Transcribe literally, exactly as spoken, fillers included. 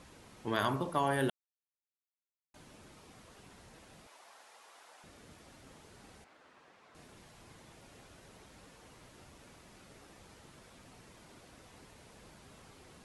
Mà ông có coi là